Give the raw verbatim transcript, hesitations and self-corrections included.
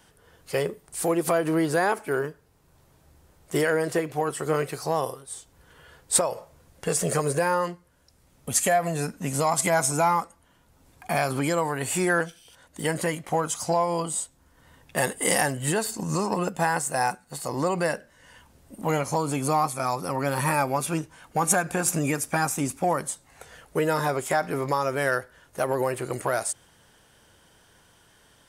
Okay, forty-five degrees after, the air intake ports are going to close. So, piston comes down, we scavenge the exhaust gases out. As we get over to here, the intake ports close, and, and just a little bit past that, just a little bit, we're going to close the exhaust valves, and we're going to have, once we once that piston gets past these ports, we now have a captive amount of air that we're going to compress.